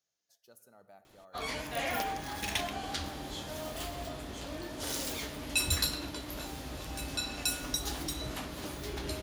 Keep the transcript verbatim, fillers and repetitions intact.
just in our backyard.